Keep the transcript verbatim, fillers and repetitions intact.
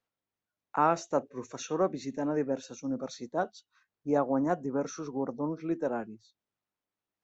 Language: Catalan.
Ha estat professora visitant a diverses universitats i ha guanyat diversos guardons literaris.